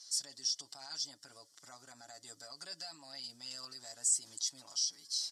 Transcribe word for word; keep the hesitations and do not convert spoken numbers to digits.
središtu pažnje prvog programa Radio Beograda. Moje ime je Olivera Simić-Milošević.